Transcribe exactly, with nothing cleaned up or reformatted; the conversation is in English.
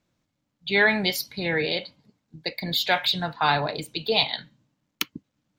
During this period, the construction of highways began.